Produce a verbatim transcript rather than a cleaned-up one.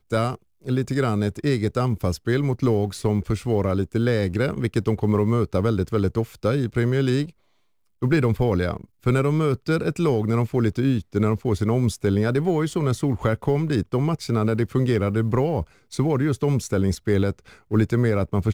hitta lite grann ett eget anfallsspel mot lag som försvarar lite lägre, vilket de kommer att möta väldigt, väldigt ofta i Premier League. Då blir de farliga. För när de möter ett lag, när de får lite ytor, när de får sina omställningar, det var ju så när Solskjær kom dit, de matcherna när det fungerade bra, så var det just omställningsspelet och lite mer att man